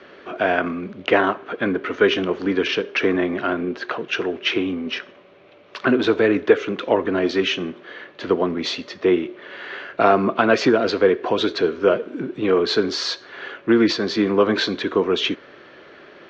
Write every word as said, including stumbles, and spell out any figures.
um, gap in the provision of leadership training and cultural change. And it was a very different organisation to the one we see today. Um, and I see that as a very positive, that, you know, since, really since Ian Livingstone took over as chief